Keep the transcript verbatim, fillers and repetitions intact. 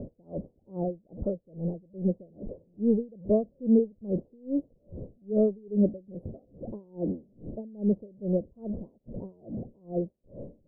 yourself as a person and as a business owner. You read a book, Who Moves My Cheese, you're reading a business book. Um, and then the same thing with podcasts. Um, as